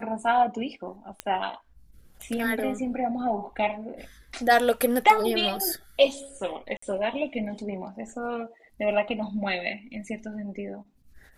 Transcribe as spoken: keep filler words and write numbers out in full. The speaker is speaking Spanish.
rosado a tu hijo. O sea, siempre, claro. siempre vamos a buscar dar lo que no también tuvimos. Eso, eso, dar lo que no tuvimos. Eso de verdad que nos mueve en cierto sentido.